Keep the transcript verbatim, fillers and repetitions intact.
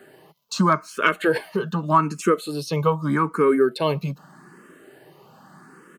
two episodes after one to two episodes of Sengoku Yoko, you're telling people